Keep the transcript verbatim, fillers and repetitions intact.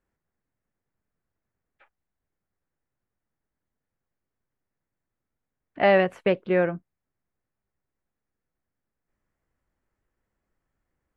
Evet, bekliyorum.